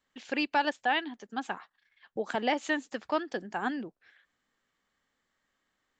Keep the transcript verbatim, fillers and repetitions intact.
الفري بالستاين هتتمسح، وخلاها sensitive content عنده.